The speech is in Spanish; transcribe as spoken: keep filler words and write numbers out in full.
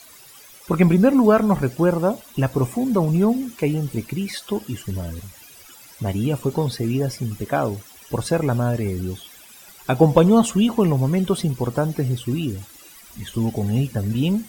Porque en primer lugar nos recuerda la profunda unión que hay entre Cristo y su madre. María fue concebida sin pecado, por ser la madre de Dios. Acompañó a su hijo en los momentos importantes de su vida. Estuvo con él también